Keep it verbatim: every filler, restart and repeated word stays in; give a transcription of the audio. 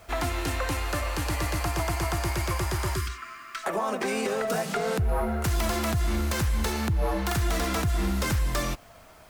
I wanna be a blackbird.